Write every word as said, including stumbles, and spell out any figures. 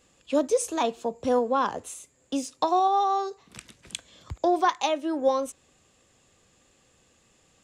Your dislike for Pearl Watts is all over everyone's